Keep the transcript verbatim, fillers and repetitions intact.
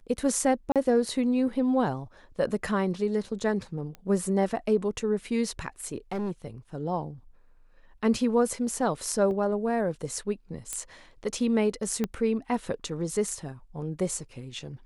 It was said by those who knew him well that the kindly little gentleman was never able to refuse Patsy anything for long, and he was himself so well aware of this weakness that he made a supreme effort to resist her on this occasion.